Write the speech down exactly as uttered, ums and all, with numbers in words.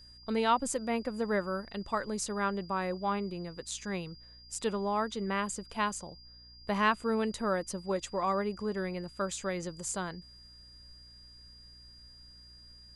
On the opposite bank of the river, and partly surrounded by a winding of its stream, stood a large and massive castle, the half-ruined turrets of which were already glittering in the first rays of the sun.